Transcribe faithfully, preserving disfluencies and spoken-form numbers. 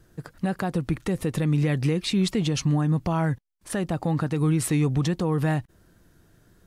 nga katër pikë tetëdhjetë e tre miliardë lekë që ishte gjashtë muaj më parë, sa i takon kategorisë jo buxhetorëve.